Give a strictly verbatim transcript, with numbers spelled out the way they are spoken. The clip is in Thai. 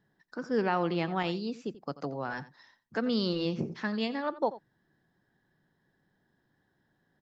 ก็คือเราเลี้ยงไว้ยี่สิบกว่าตัวก็มีทั้งเลี้ยงทั้งระบบ